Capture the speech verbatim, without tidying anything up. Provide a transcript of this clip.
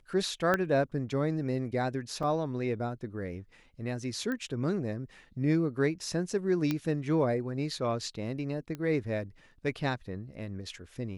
Chris started up and joined the men gathered solemnly about the grave, and as he searched among them, knew a great sense of relief and joy when he saw standing at the gravehead the captain and Mister Finney.